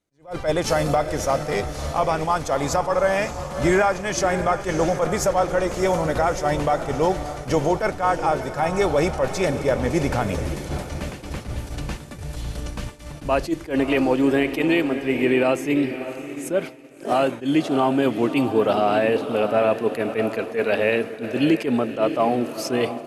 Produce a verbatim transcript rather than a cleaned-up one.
पहले शाहीन बाग के साथ थे, अब हनुमान चालीसा पढ़ रहे हैं। गिरिराज ने शाहीन बाग के लोगों पर भी सवाल खड़े किए। उन्होंने कहा शाहीन बाग के लोग जो वोटर कार्ड आज दिखाएंगे वही पर्ची एनपीआर में भी दिखानी है। बातचीत करने के लिए मौजूद हैं केंद्रीय मंत्री गिरिराज सिंह। सर, आज दिल्ली चुनाव में वोटिंग हो रहा है, लगातार आप लोग कैंपेन करते रहे, दिल्ली के मतदाताओं से